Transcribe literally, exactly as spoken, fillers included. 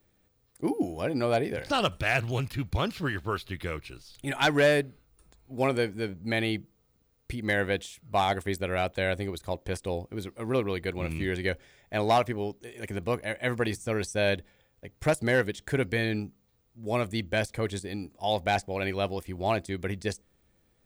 Ooh, I didn't know that either. It's not a bad one two punch for your first two coaches. You know, I read one of the, the many Pete Maravich biographies that are out there. I think it was called Pistol. It was a really, really good one mm-hmm. a few years ago. And a lot of people, like in the book, everybody sort of said, like, Press Maravich could have been one of the best coaches in all of basketball at any level if he wanted to, but he just